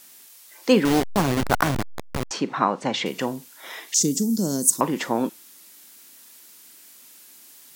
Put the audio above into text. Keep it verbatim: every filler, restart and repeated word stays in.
例如放一个暗气泡在水中，水中的草履虫